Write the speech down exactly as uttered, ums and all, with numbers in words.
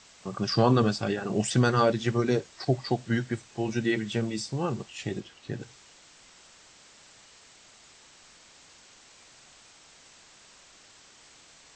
Bakın şu anda mesela yani Osimhen harici böyle çok çok büyük bir futbolcu diyebileceğim bir isim var mı şeyde Türkiye'de?